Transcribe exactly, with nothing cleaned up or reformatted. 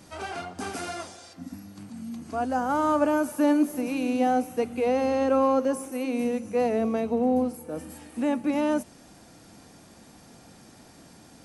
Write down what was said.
Palabras sencillas, te quiero decir que me gustas de pies